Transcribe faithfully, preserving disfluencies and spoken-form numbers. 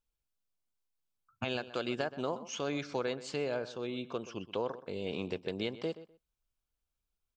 En la actualidad no, soy forense, ah, soy consultor eh, independiente.